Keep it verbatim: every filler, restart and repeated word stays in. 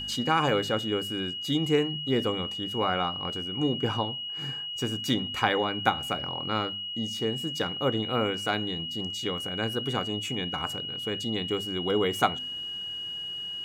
其他还有消息就是今天叶总有提出来啦，就是目标就是进台湾大赛哦。那以前是讲二零二三年进季后赛，但是不小心去年达成了，所以今年就是微微上。